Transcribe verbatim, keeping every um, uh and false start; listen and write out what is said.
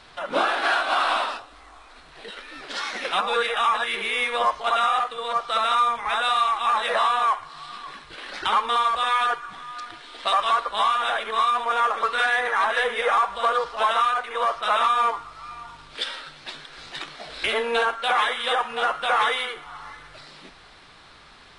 अबुल अहलिही वस्सलातु वस्सलाम अला अहलिहा अम्मा बाद फक़द क़ाल इमामुना अल-हुसैन अलैहि अफ़्ज़लुस सलाति वस्सलाम इन्न अद-दाई इब्न अद-दाई